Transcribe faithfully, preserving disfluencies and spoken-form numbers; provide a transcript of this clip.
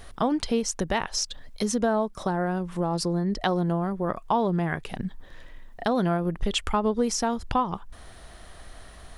Own taste the best. Isabel, Clara, Rosalind, Eleanor were all American. Eleanor would pitch probably Southpaw.